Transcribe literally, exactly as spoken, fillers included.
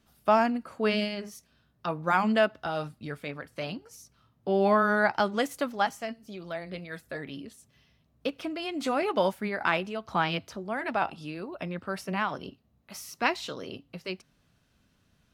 fun quiz, a roundup of your favorite things, or a list of lessons you learned in your thirties. It can be enjoyable for your ideal client to learn about you and your personality, especially if they